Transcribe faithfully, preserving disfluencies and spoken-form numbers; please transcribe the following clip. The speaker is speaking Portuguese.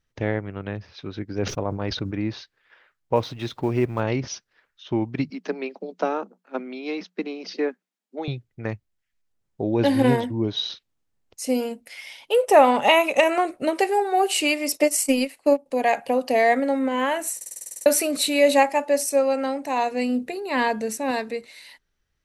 término, né? Se você quiser falar mais sobre isso, posso discorrer mais sobre e também contar a minha experiência ruim, né? Ou as minhas Aham, duas. sim. Então, é, é, não, não teve um motivo específico para o término, mas eu sentia já que a pessoa não estava empenhada, sabe?